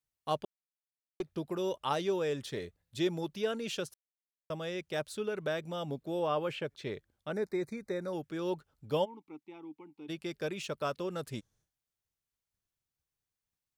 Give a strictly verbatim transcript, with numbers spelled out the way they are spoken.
અપોક્સિનનો એક ટુકડો આઈઓએલ છે જે મોતિયાની શસ્ત્રક્રિયા સમયે કેપ્સ્યુલર બેગમાં મૂકવો આવશ્યક છે અને તેથી તેનો ઉપયોગ ગૌણ પ્રત્યારોપણ તરીકે કરી શકાતો નથી.